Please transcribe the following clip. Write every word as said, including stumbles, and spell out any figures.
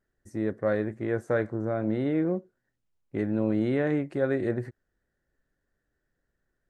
Dizia pra ele que ia sair com os amigos, que ele não ia e que ele, ele